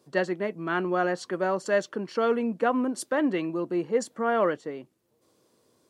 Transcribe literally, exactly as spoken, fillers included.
Designate Manuel Esquivel says controlling government spending will be his priority.